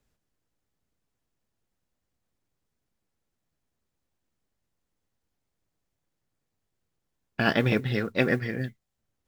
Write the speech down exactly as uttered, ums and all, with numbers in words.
À em hiểu em hiểu em em hiểu em.